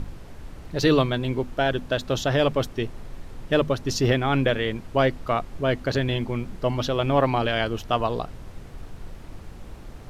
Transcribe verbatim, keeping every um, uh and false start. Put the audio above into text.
Ja silloin me niin kuin päädyttäisiin tuossa helposti, helposti siihen underiin, vaikka, vaikka se niin kuin tuommoisella normaaliajatustavalla